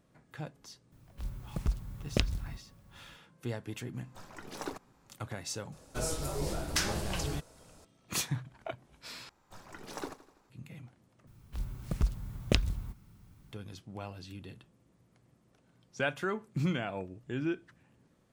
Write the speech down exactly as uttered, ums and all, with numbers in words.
Cut. Oh, this is nice. V I P treatment. Okay, so. Game. Doing as well as you did. Is that true? No. Is it?